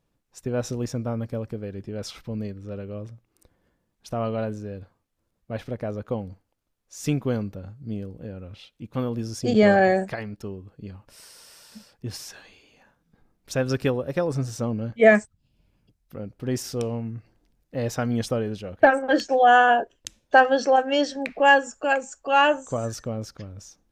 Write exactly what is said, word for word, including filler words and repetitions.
se estivesse ali sentado naquela cadeira e tivesse respondido Zaragoza, estava agora a dizer, vais para casa com cinquenta mil euros. E quando ele diz o cinquenta, yeah. cai-me tudo. E eu, eu sabia. Percebes aquele, aquela sensação, não é? Yeah. Pronto, por isso é essa a minha história de jogo. Estavas lá, estavas lá mesmo quase, quase, quase. Quase, quase, quase.